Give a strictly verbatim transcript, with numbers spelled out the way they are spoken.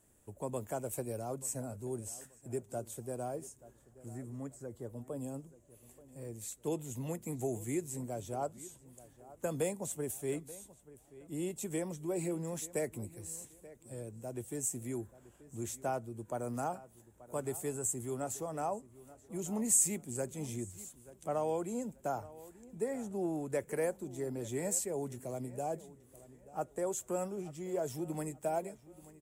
com a bancada federal de senadores e deputados federais, inclusive muitos aqui acompanhando, eles todos muito envolvidos, engajados, também com os prefeitos, e tivemos duas reuniões técnicas é, da Defesa Civil do Estado do Paraná, com a Defesa Civil Nacional e os municípios atingidos, para orientar, desde o decreto de emergência ou de calamidade, até os planos de ajuda humanitária